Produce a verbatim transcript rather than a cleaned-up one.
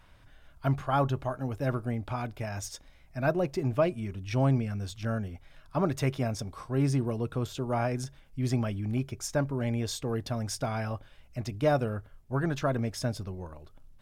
I'm proud to partner with Evergreen Podcasts, and I'd like to invite you to join me on this journey. I'm going to take you on some crazy roller coaster rides using my unique extemporaneous storytelling style, and together, we're going to try to make sense of the world.